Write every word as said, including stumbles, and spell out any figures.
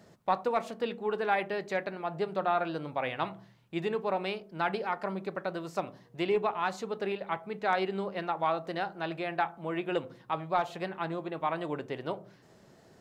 പത്ത് വർഷത്തിൽ കൂടുതലായിട്ട് ചേട്ടൻ മദ്യം തൊടാറില്ലെന്നും പറയണം. ഇതിനു പുറമെ നടി ആക്രമിക്കപ്പെട്ട ദിവസം ദിലീപ് ആശുപത്രിയിൽ അഡ്മിറ്റ് ആയിരുന്നു എന്ന വാദത്തിന് നൽകേണ്ട മൊഴികളും അഭിഭാഷകൻ അനൂപിന് പറഞ്ഞു കൊടുത്തിരുന്നു.